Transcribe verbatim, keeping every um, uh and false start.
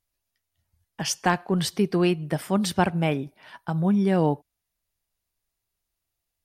Està constituït de fons vermell amb un lleó.